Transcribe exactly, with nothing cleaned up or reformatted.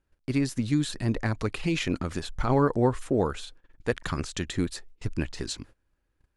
It is the use and application of this power or force that constitutes hypnotism.